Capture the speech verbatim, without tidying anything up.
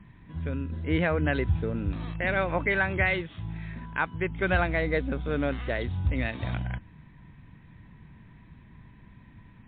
Sun, ihaw na litson. Pero okay lang guys. Update ko na lang kayo guys sa sunod guys. Tingnan nyo.